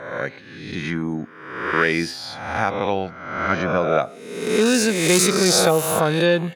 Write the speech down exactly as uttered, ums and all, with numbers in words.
Uh, you raise capital? How'd you build it up? It was basically self-funded.